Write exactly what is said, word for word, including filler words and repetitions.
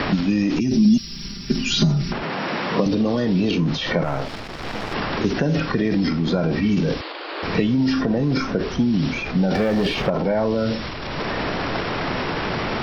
de hedonismo e sedução, quando não é mesmo descarado. De tanto querermos gozar a vida, caímos que nem os patinhos na velha esparrela